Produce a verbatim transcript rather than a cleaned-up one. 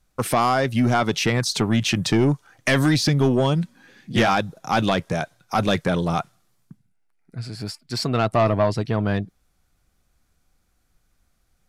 or five you have a chance to reach into every single one. Yeah, yeah I'd I'd like that. I'd like that a lot. This is just just something I thought of. I was like, yo, man,